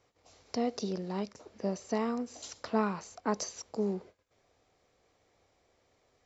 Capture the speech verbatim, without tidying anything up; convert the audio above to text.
Daddy likes the science class at school.